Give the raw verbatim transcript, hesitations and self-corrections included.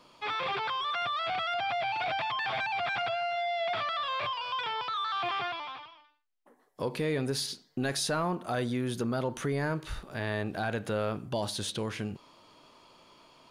Okay, on this next sound, I used the metal preamp and added the Boss distortion.